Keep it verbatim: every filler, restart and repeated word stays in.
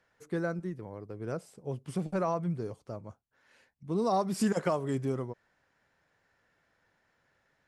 Öfkelendiydim orada biraz. O, bu sefer abim de yoktu ama. Bunun abisiyle kavga ediyorum.